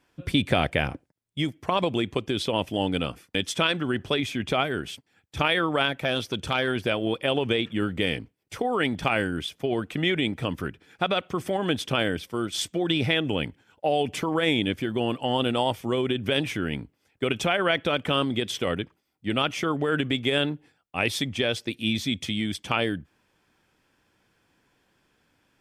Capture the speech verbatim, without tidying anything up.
Peacock app. You've probably put this off long enough. It's time to replace your tires. Tire Rack has the tires that will elevate your game. Touring tires for commuting comfort. How about performance tires for sporty handling? All-terrain if you're going on and off-road adventuring. Go to Tire Rack dot com and get started. You're not sure where to begin? I suggest the easy-to-use tire.